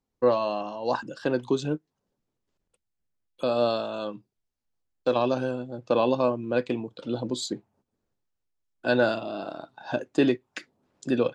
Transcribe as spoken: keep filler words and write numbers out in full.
واحدة خانت جوزها، آه، طلع لها طلع لها ملاك الموت، قال لها بصي، انا هقتلك دلوقتي